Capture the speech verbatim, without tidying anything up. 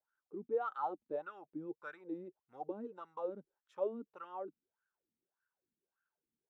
કૃપયા આપ તેનો ઉપયોગ કરીને મોબાઈલ નંબર છ ત્રણ